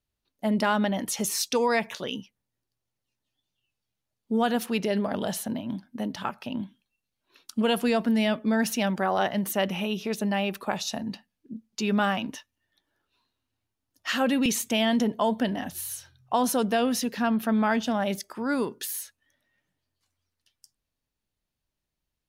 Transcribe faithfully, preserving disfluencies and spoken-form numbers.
and dominance historically. What if we did more listening than talking? What if we opened the mercy umbrella and said, hey, here's a naive question. Do you mind? How do we stand in openness? Also, those who come from marginalized groups,